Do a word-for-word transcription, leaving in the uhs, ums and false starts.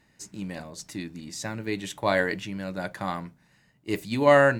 emails to the sound of ages choir at gmail dot com. If you are